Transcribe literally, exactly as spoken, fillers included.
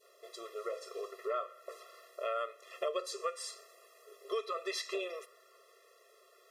into the red or the brown. Um, and what's what's good on this scheme